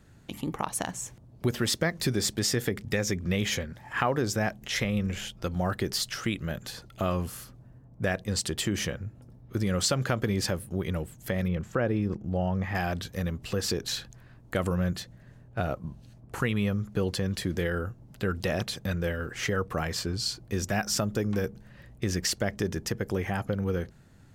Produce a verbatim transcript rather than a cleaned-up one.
making process. With respect to the specific designation, how does that change the market's treatment of that institution? You know, some companies have, you know, Fannie and Freddie long had an implicit government uh, premium built into their their debt and their share prices. Is that something that is expected to typically happen with a